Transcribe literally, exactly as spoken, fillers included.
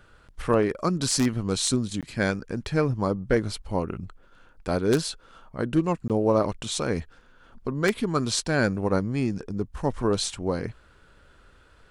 Pray undeceive him as soon as you can, and tell him I beg his pardon. That is, I do not know what I ought to say, but make him understand what I mean in the properest way.